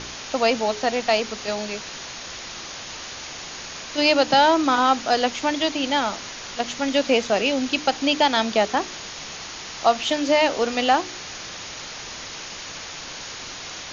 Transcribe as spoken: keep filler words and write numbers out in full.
तो भाई बहुत सारे टाइप होते होंगे। तो ये बता, महा लक्ष्मण जो थी ना, लक्ष्मण जो थे सॉरी, उनकी पत्नी का नाम क्या था? ऑप्शंस है उर्मिला,